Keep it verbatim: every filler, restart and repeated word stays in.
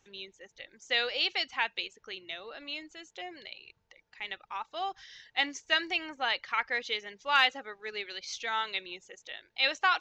immune system. So aphids have basically no immune system. They, they're kind of awful. And some things like cockroaches and flies have a really, really strong immune system. It was thought